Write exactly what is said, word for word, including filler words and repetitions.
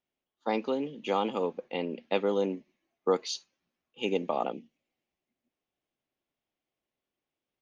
Franklin, John Hope, and Evelyn Brooks Higginbottom.